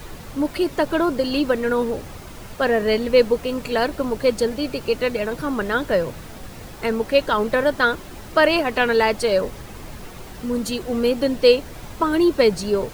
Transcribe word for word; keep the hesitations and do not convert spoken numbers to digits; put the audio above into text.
मूंखे तकड़ो दिल्ली वञणो हो, पर रेलवे बुकिंग क्लर्क मूंखे जल्दी टिकेट ॾियण खां मना कयो ऐं मूंखे काउंटर तां परे हटण लाइ चयो। मुंहिंजी उमेदुनि ते पाणी पइजी वियो।